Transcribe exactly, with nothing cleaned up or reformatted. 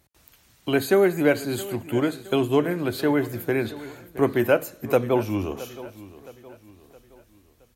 Les seves diverses estructures els donen les seves diferents propietats i també els usos.